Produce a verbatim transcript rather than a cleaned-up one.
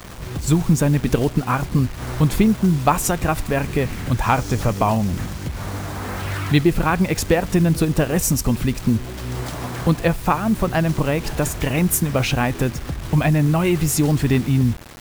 suchen seine bedrohten Arten und finden Wasserkraftwerke und harte Verbauungen. Wir befragen Expertinnen zu Interessenskonflikten und erfahren von einem Projekt, das Grenzen überschreitet, um eine neue Vision für den Inn